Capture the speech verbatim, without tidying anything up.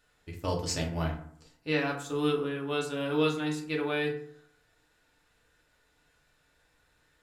You felt the same way. Yeah, absolutely. It was uh, it was nice to get away.